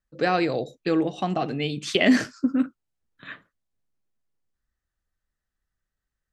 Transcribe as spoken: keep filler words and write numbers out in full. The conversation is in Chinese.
不要有流落荒岛的那一天。